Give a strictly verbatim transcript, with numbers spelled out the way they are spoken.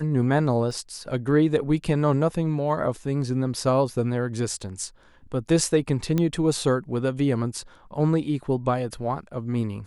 Noumenalists agree that we can know nothing more of things in themselves than their existence, but this they continue to assert with a vehemence only equaled by its want of meaning.